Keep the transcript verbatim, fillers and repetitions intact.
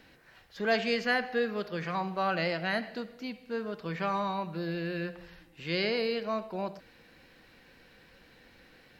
Soulagez un peu votre jambe en l'air, un tout petit peu votre jambe. J'ai rencontré